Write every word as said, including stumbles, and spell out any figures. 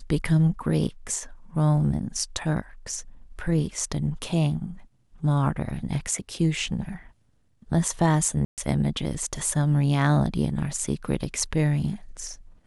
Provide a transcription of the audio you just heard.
become Greeks, Romans, Turks, priest and king, martyr and executioner. Let's fasten these images to some reality in our secret experience.